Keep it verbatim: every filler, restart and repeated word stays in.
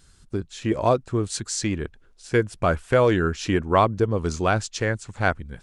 that she ought to have succeeded, since by failure she had robbed him of his last chance of happiness.